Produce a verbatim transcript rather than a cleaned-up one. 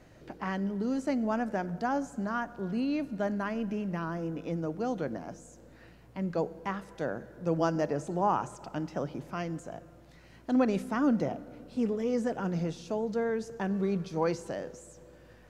And losing one of them does not leave the ninety-nine in the wilderness and go after the one that is lost until he finds it. And when he found it, he lays it on his shoulders and rejoices.